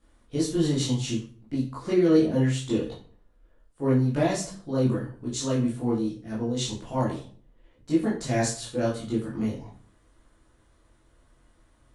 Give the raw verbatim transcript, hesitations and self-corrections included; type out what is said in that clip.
His position should be clearly understood. For in the vast labor which lay before the Abolition party, different tasks fell to different men.